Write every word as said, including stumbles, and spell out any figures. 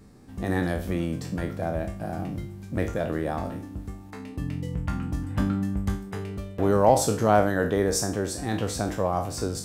and N F V to make that a, um, make that a reality. We are also driving our data centers and our central offices